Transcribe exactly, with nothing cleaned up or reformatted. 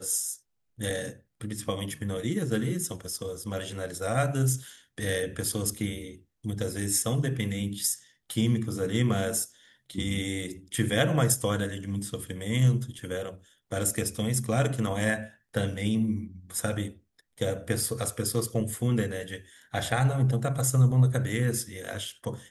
é, principalmente minorias ali, são pessoas marginalizadas, é, pessoas que muitas vezes são dependentes químicos ali, mas que tiveram uma história ali de muito sofrimento, tiveram várias questões. Claro que não é também, sabe, que a pessoa- as pessoas confundem, né, de achar, "Ah, não, então tá passando a mão na cabeça, e acho, pô,